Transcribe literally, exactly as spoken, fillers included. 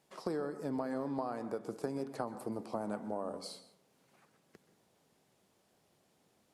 clear in my own mind that the thing had come from the planet Mars.